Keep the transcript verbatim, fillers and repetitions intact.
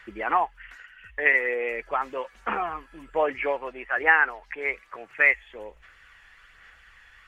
no? Eh, quando un po' il gioco di Italiano, che confesso